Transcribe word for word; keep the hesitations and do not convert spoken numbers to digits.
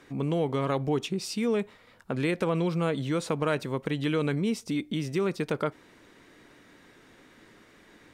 много рабочей силы, а для этого нужно ее собрать в определенном месте и сделать это как